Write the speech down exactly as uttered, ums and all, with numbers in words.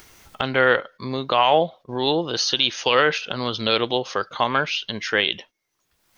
Under Mughal rule the city flourished and was notable for commerce and trade.